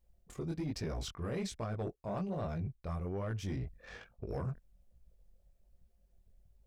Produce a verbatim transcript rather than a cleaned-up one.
for the details, grace bible online dot org, or